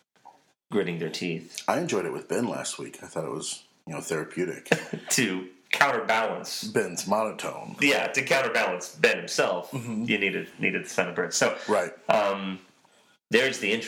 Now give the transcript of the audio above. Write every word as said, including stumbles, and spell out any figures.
gritting their teeth. I enjoyed it with Ben last week. I thought it was, you know, therapeutic. To counterbalance Ben's monotone. Yeah, to counterbalance Ben himself, mm-hmm. you needed needed the sound of birds. So, right. Um, there's the intro.